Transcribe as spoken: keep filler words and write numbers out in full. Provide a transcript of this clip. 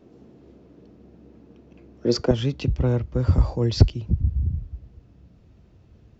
расскажите про рп хохольский